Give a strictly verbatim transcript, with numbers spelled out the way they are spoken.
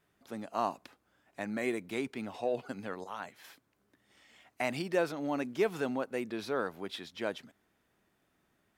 something up and made a gaping hole in their life. And he doesn't want to give them what they deserve, which is judgment.